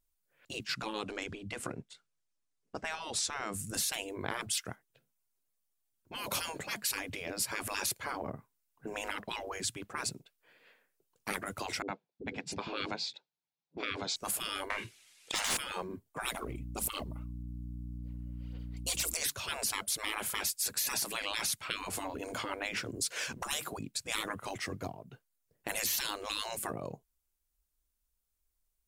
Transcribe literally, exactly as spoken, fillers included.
Each god may be different, but they all serve the same abstract. More complex ideas have less power and may not always be present. Agriculture begets the harvest, harvest the farm, farm Gregory the farmer. Each of these concepts manifests successively less powerful incarnations, Breakwheat, the agriculture god, and his son Longfurrow,